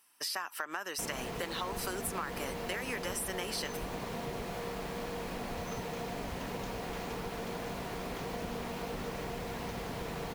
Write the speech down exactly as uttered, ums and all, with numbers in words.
Shop for Mother's Day, then Whole Foods Market. They're your destination.